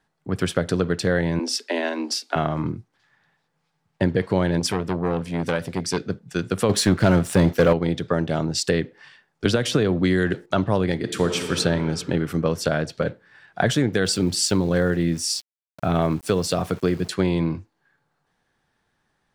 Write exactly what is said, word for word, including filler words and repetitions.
with respect to libertarians and um, and Bitcoin and sort of the worldview that I think exists. The, the, the folks who kind of think that, oh, we need to burn down the state. There's actually a weird, I'm probably going to get torched for saying this maybe from both sides, but I actually think there's some similarities um, philosophically between